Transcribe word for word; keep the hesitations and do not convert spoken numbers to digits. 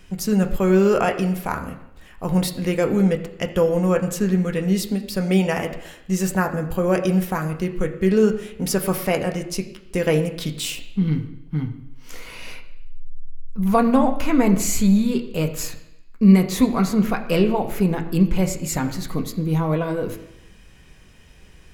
Tiden har prøvet at indfange, og hun lægger ud med Adorno og den tidlige modernisme, som mener, at lige så snart man prøver at indfange det på et billede, så forfalder det til det rene kitsch. Mm, mm. Hvornår kan man sige, at naturen sådan for alvor finder indpas i samtidskunsten? Vi har jo allerede